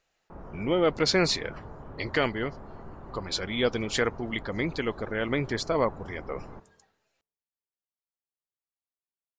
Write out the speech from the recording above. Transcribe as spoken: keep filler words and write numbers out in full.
Nueva presencia, en cambio, comenzaría a denunciar públicamente lo que realmente estaba ocurriendo.